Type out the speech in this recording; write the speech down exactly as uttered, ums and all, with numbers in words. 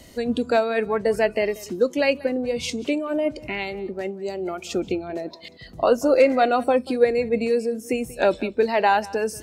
Going to cover what does our terrace look like when we are shooting on it and when we are not shooting on it. Also, in one of our Q and A videos, you'll see uh, people had asked us